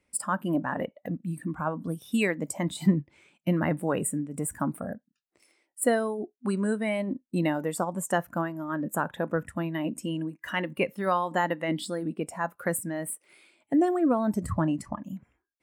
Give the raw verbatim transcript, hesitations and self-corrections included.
talking about it, you can probably hear the tension in my voice and the discomfort. So we move in, you know, there's all the stuff going on. It's October of twenty nineteen. We kind of get through all of that eventually. We get to have Christmas. And then we roll into twenty twenty.